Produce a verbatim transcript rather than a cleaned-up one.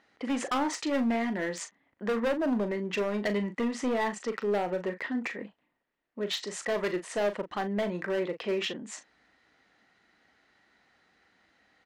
To these austere manners, the Roman women joined an enthusiastic love of their country, which discovered itself upon many great occasions.